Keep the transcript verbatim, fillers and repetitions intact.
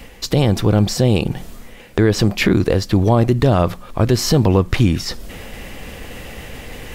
stands what I'm saying. There is some truth as to why the dove are the symbol of peace.